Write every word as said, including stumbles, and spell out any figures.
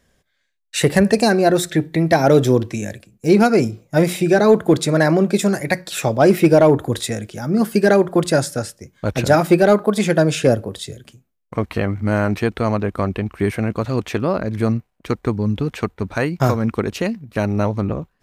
সেখান থেকে আমি আরও স্ক্রিপ্টিংটা আরও জোর দিই আর কি। এইভাবেই আমি ফিগার আউট করছি, মানে এমন কিছু না, এটা সবাই ফিগার আউট করছে আর কি, আমিও ফিগার আউট করছি আস্তে আস্তে, যা ফিগার আউট করছি সেটা আমি শেয়ার করছি আর কি। ওকে, যেহেতু আমাদের কন্টেন্ট ক্রিয়েশনের কথা হচ্ছিল, একজন ছোট্ট বন্ধু, ছোট্ট ভাই কমেন্ট করেছে, যার নাম হলো